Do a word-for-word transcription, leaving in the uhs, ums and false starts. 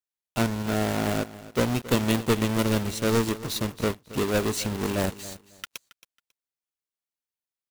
anatómicamente bien organizados y poseen propiedades singulares.